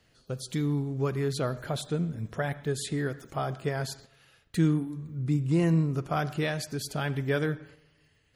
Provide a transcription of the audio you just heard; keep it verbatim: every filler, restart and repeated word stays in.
Let's do what is our custom and practice here at the podcast to begin the podcast this time together